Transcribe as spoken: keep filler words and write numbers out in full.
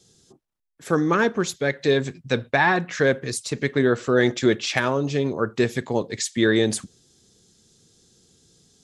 From my perspective, the bad trip is typically referring to a challenging or difficult experience